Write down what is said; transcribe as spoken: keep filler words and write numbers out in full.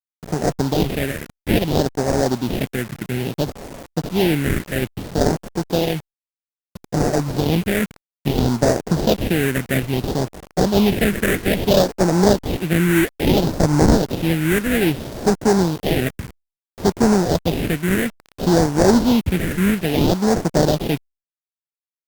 up and down there. It might have already been separated to begin with, but it's really a classical uh, example, and that conceptually that does make sense. And in the sense that it's like in a mix, when you add a mix, you're literally thickening up, thickening up a signal, so you're raising perceived loudness without actually